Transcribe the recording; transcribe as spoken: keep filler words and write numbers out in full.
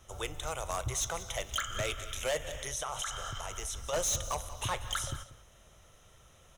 The winter of our discontent made dread disaster by this burst of pipes.